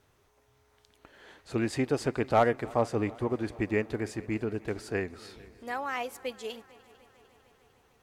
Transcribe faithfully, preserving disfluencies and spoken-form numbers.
Solicita a secretária que faça a leitura do expediente recebido de terceiros. Não há expediente.